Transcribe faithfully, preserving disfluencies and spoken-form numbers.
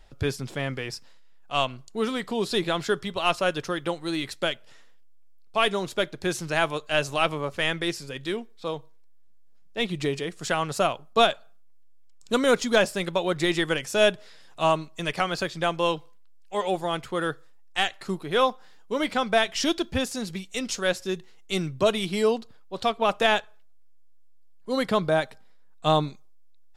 the Pistons fan base. Um, it was really cool to see, because I'm sure people outside Detroit don't really expect, probably don't expect the Pistons to have a, as live of a fan base as they do. So, thank you, J J, for shouting us out. But let me know what you guys think about what J J Redick said um, in the comment section down below or over on Twitter at Kuka Hill. When we come back, should the Pistons be interested in Buddy Hield? We'll talk about that when we come back. Um,